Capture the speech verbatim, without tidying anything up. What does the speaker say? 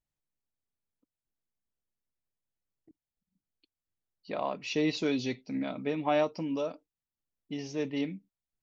Ya bir şey söyleyecektim ya. Benim hayatımda izlediğim